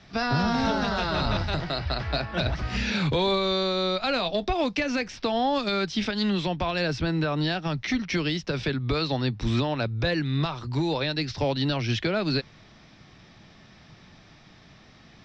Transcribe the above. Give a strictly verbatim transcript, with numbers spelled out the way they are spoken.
euh, alors, on part au Kazakhstan. Euh, Tiffany nous en parlait la semaine dernière. Un culturiste a fait le buzz en épousant la belle Margot. Rien d'extraordinaire jusque-là. Vous avez...